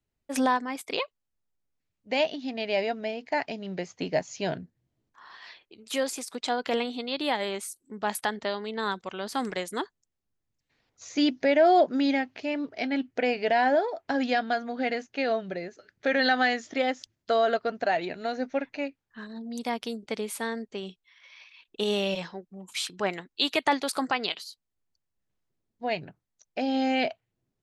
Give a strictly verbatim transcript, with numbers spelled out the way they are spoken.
¿Es la maestría? de Ingeniería Biomédica en Investigación. Yo sí he escuchado que la ingeniería es bastante dominada por los hombres, ¿no? Sí, pero mira que en en el pregrado había más mujeres que hombres, pero en la maestría es todo lo contrario, no sé por qué. Ah, mira, qué interesante. Eh, ush, bueno, ¿y qué tal tus compañeros? Bueno, eh,